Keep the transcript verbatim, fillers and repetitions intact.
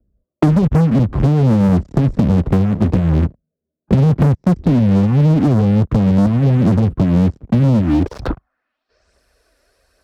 Every point you clear on the frequently throughout the day, and you consistently evaluate your work or evaluate your friends and the rest.